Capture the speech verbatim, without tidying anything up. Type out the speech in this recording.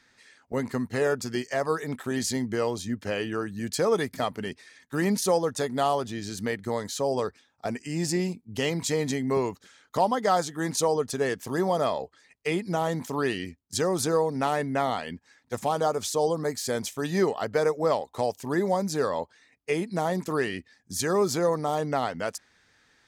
when compared to the ever-increasing bills you pay your utility company. Green Solar Technologies has made going solar an easy, game-changing move. Call my guys at Green Solar today at three one zero, eight nine three, zero zero nine nine to find out if solar makes sense for you. I bet it will. Call three one zero, eight nine three, zero zero nine nine. That's